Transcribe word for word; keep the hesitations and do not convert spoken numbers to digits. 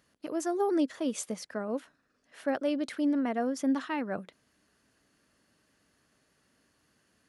It was a lonely place, this grove, for it lay between the meadows and the high road.